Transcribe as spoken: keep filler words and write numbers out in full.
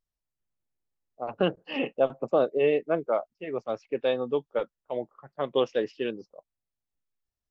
あ、やっぱそう、えーなんか、慶吾さん試験体のどっか科目担当したりしてるんですか？